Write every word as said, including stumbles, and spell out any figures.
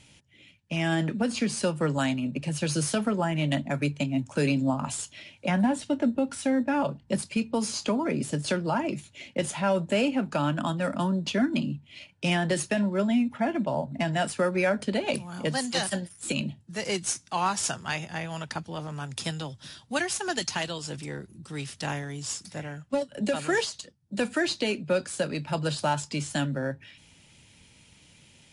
And what's your silver lining? Because there's a silver lining in everything, including loss. And that's what the books are about. It's people's stories. It's their life. It's how they have gone on their own journey. And it's been really incredible. And that's where we are today. Wow. It's, Linda, it's amazing. It's awesome. I, I own a couple of them on Kindle. What are some of the titles of your grief diaries that are Well, the published? first the first eight books that we published last December